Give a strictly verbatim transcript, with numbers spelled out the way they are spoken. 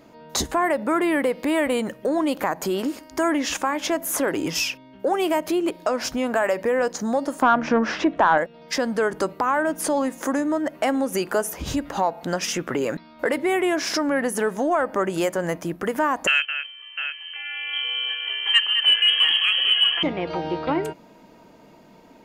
Çfarë bëri reperin Unikatil të rishfaqet sërish? Unikatil është një nga reperët më të famshëm shqiptar që ndër të parët solli frymën e muzikës hip-hop në Shqipëri. Reperi është shumë i rezervuar për jetën e tij private. Ne publikojmë